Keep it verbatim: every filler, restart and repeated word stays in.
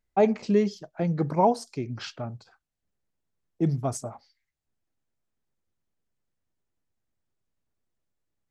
eigentlich ein Gebrauchsgegenstand im Wasser?